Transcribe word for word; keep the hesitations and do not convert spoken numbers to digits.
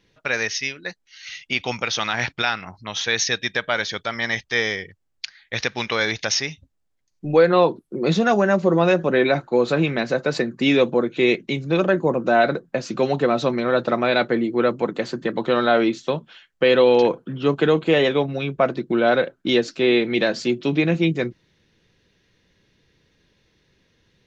predecible y con personajes planos. No sé si a ti te pareció también este, este punto de vista así. Bueno, es una buena forma de poner las cosas y me hace hasta sentido porque intento recordar así como que más o menos la trama de la película porque hace tiempo que no la he visto, Sí. pero yo creo que hay algo muy particular y es que, mira, si tú tienes que intentar